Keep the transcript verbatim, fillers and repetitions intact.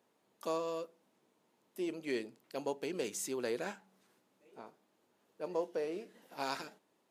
個店員有冇俾微笑你咧？啊，有冇俾啊